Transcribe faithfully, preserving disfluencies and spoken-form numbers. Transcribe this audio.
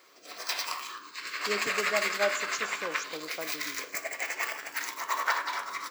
Я тебе дам двадцать часов, чтобы подвинуть.